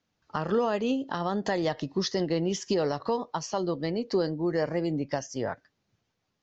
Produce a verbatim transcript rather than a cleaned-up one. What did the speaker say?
Arloari abantailak ikusten genizkiolako azaldu genituen gure errebindikazioak.